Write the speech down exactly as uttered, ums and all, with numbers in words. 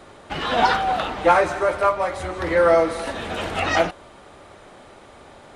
Guys dressed up like superheroes.